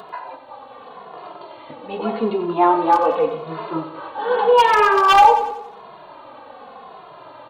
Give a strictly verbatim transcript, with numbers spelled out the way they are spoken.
Maybe you can do meow meow like I did before. Meow!